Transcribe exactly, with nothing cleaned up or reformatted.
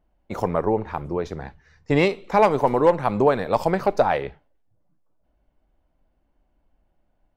มีคนมาร่วมทำด้วยใช่ไหมทีนี้ถ้าเรามีคนมาร่วมทำด้วยเนี่ยแล้วเขาไม่เข้าใจ